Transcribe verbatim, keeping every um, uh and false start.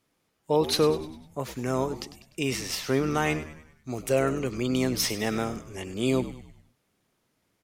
Also of note is the streamlined, modern Dominion Cinema, the new